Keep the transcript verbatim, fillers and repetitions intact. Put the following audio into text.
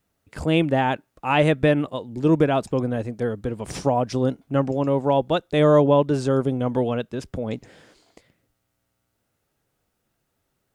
claim that. I have been a little bit outspoken that I think they're a bit of a fraudulent number one overall, but they are a well-deserving number one at this point.